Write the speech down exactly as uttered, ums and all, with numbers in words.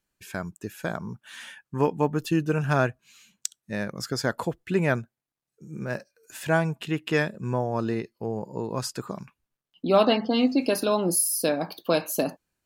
femtiofem. Vad, vad betyder den här eh, vad ska jag säga, kopplingen med Frankrike, Mali och, och Östersjön? Ja, den kan ju tyckas långsökt på ett sätt.